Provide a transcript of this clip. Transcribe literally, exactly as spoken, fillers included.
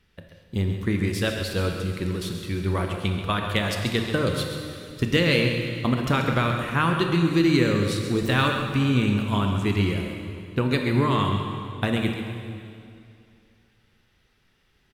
In previous episodes, you can listen to the Roger King podcast to get those. Today, I'm going to talk about how to do videos without being on video. Don't get me wrong, I think it